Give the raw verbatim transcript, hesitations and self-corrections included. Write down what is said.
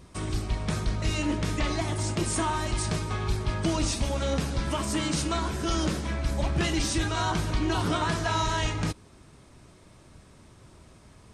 In der letzten Zeit, wo ich wohne, was ich mache, und bin ich immer noch allein.